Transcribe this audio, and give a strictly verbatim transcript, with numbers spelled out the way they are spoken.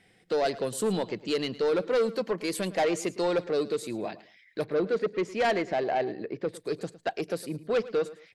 al consumo que tienen todos los productos, porque eso encarece todos los productos igual. Los productos especiales, al, al, estos, estos, estos impuestos